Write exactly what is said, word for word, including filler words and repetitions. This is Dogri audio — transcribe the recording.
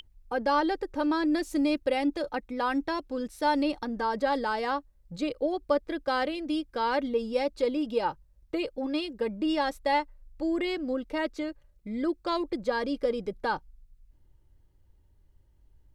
अदालत थमां नस्सने परैंत्त अटलांटा पुलसा ने अंदाजा लाया जे ओह् पत्रकारें दी कार लेइयै चली गेआ ते उ'नें गड्डी आस्तै पूरे मुल्खै च 'लुक आउट' जारी करी दित्ता।